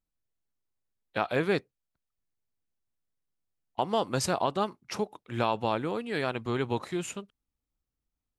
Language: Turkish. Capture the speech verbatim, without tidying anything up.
Ya evet, ama mesela adam çok labali oynuyor, yani böyle bakıyorsun.